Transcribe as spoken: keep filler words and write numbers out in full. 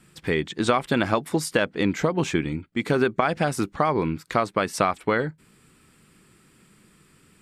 page is often a helpful step in troubleshooting because it bypasses problems caused by software,